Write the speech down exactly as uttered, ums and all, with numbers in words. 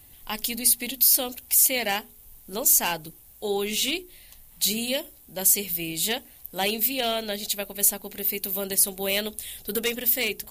aqui do Espírito Santo, que será lançado hoje, dia da cerveja, lá em Viana. A gente vai conversar com o prefeito Wanderson Bueno. Tudo bem, prefeito?